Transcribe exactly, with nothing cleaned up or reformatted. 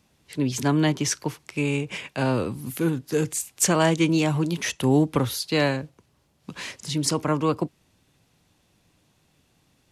Všechny významné tiskovky, celé dění, já hodně čtu, prostě snažím se opravdu jako